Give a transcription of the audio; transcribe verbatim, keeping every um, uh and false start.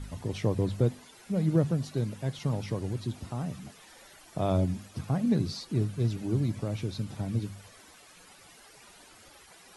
struggles, but you know, you referenced an external struggle, which is time. Um, time is, is is really precious, and time is